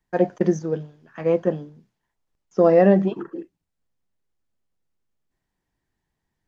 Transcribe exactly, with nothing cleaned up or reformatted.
الكاركترز والحاجات الصغيرة دي.